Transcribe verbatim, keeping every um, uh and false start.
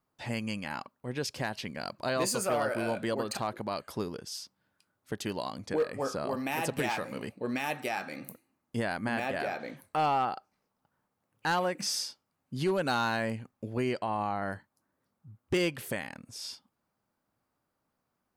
hanging out. We're just catching up. I this also feel our, like we won't be able uh, to talk t- about Clueless for too long today. We're, we're, so we're mad it's a pretty gabbing. short movie. We're mad gabbing. Yeah, mad, mad gab. gabbing. Uh, Alex, you and I, we are big fans